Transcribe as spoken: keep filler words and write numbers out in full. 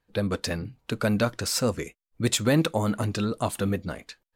September tenth to conduct a survey, which went on until after midnight.